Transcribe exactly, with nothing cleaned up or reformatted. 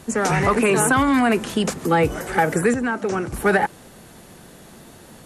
Okay, someone want to keep like private because this is not the one for the